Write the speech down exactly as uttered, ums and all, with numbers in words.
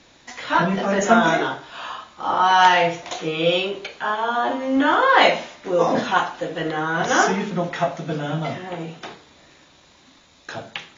Cut the banana. I think a knife will oh. cut the banana. Let's see if it'll cut the banana. Okay. Cut.